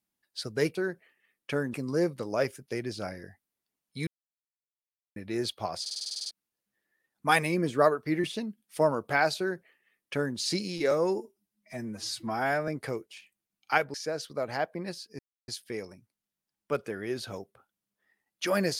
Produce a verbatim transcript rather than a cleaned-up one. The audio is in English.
so they can turn can live the life that they desire. You, it is possible. My name is Robert Peterson, former pastor turned C E O and the smiling coach. I believe success without happiness is failing, but there is hope. Join us